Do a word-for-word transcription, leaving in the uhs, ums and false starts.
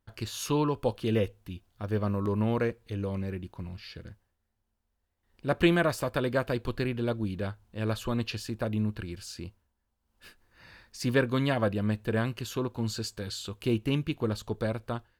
che solo pochi eletti avevano l'onore e l'onere di conoscere. La prima era stata legata ai poteri della guida e alla sua necessità di nutrirsi. Si vergognava di ammettere anche solo con se stesso che ai tempi quella scoperta